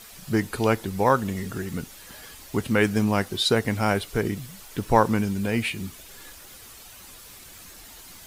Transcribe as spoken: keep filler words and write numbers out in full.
big collective bargaining agreement, which made them like the second highest paid department in the nation.